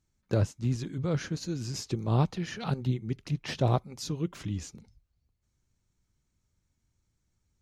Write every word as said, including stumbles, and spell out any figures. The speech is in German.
dass diese Überschüsse systematisch an die Mitgliedstaaten zurückfließen.